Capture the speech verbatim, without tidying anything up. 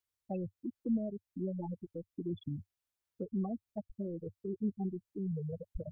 by a systematic geological tradition, it must uphold a certain understanding of a